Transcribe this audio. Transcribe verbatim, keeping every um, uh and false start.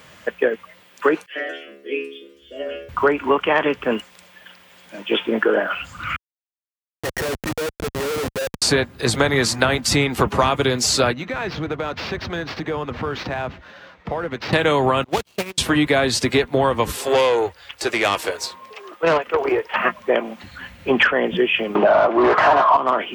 I've got great past and days and great look at it, and I just didn't go down. As many as nineteen for Providence. Uh, you guys, with about six minutes to go in the first half, part of a ten oh run. What changed for you guys to get more of a flow to the offense? Well, I thought we attacked them in transition. Uh, we were kind of on our heels.